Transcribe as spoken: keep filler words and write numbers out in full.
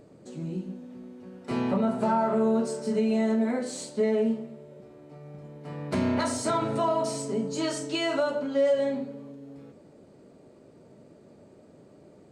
From the fire roads to the interstate. Now some folks, they just give up living.